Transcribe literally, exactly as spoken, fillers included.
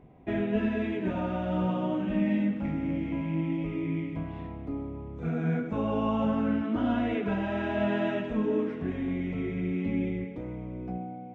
Lay down in peace, upon my bed to sleep.